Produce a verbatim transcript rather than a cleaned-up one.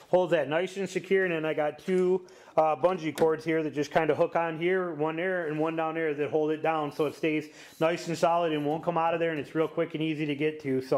holds that nice and secure. And then I got two uh, bungee cords here that just kind of hook on here, one there and one down there that hold it down so it stays nice and solid and won't come out of there, and it's real quick and easy to get to. So